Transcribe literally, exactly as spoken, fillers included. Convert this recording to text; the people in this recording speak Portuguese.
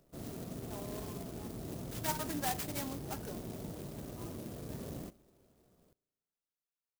Então, se a oportunidade seria muito bacana.